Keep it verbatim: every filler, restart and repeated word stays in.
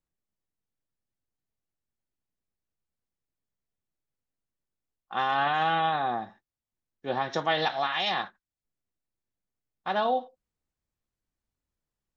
À, cửa hàng cho vay nặng lãi à? À đâu?